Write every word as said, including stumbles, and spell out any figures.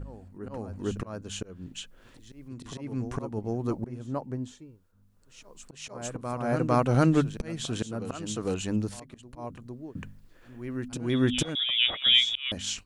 No, replied, no, replied the servants. It is even, it is even probable that we have not been seen. The shots were, shots were about, fired about a hundred paces in advance of us in the thickest part of the wood. And we, ret- we returned. Yes.